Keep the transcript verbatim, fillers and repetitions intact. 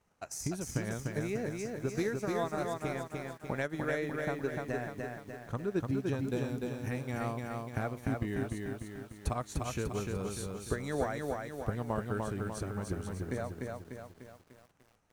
He's a fan. He's a fan. He is. He is. The beers the are beers on us, Cam. Cam. Whenever you're ready, come to the den. Come to the D-Gen den, hang out, have a few beers, talk some shit with us. Bring your wife. Bring a marker so you can see my beers.